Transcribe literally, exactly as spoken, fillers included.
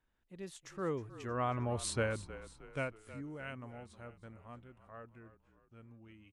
It is true, Geronimo said, that few animals have been hunted harder than we.